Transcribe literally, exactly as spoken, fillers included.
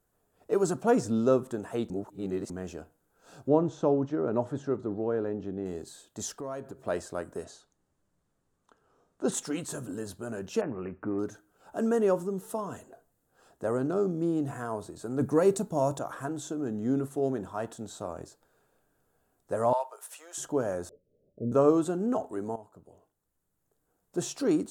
It was a place loved and hated in its measure. One soldier, an officer of the Royal Engineers, described the place like this. The streets of Lisbon are generally good, and many of them fine. There are no mean houses, and the greater part are handsome and uniform in height and size. There are but few squares, and those are not remarkable. The streets